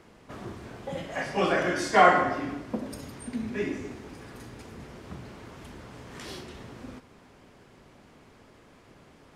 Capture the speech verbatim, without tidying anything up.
I suppose I could start with you. Please.